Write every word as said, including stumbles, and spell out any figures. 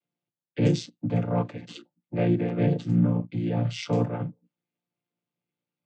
És de roques, gairebé no hi ha sorra.